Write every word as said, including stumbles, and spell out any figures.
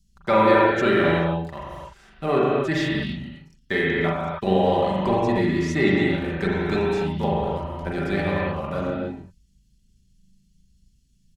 高粱最后啊，那么这是第六段，伊讲这个生命的光光提补，啊，就这吼，咱